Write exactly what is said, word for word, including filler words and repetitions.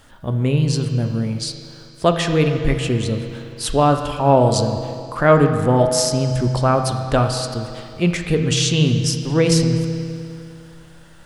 A maze of memories, fluctuating pictures of swathed halls and crowded vaults seen through clouds of dust, of intricate machines, the racing